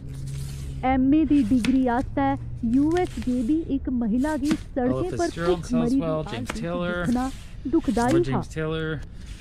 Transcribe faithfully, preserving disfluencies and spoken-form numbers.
M A the degree आस्ते US गे दी एक महिला की सड़कें पर भुख मरी दिखना दुखदाई था।